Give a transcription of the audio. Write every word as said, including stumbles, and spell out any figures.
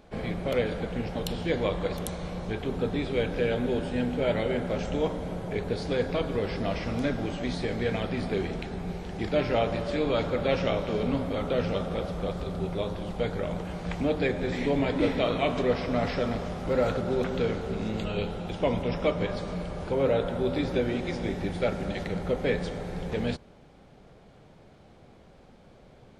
Ir pareizi, ka viņš nav tas vieglākais, bet tur, kad izvērtējām, lūdzu ņemt vērā vienkārši to, ka slēgt apdrošināšana nebūs visiem vienādi izdevīgi. Ir dažādi cilvēki ar dažādu, nu, ar dažādu, kāds, kāds tas būtu Latvijas background. Noteikti es domāju, ka tā apdrošināšana varētu būt, es pamatošu kāpēc, ka varētu būt izdevīgi izglītības darbiniekiem. Kāpēc? Ja mēs